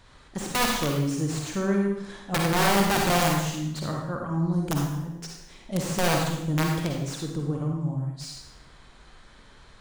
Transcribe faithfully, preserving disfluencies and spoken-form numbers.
Especially is this true of worldly passions are her only guides, as such has been the case with the widow Morris.